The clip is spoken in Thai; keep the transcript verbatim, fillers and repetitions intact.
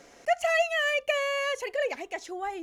ก็ใช่ไงแกฉันก็เลยอยากให้แกช่วย